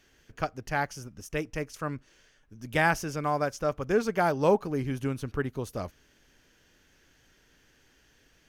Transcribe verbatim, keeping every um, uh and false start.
cut the taxes that the state takes from the gases and all that stuff. But there's a guy locally who's doing some pretty cool stuff.